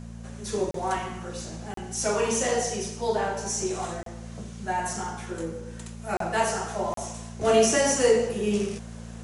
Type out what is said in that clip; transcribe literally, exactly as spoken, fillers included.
to a blind person. And so when he says he's pulled out to see others, that's not true. Uh, that's not false. When he says that he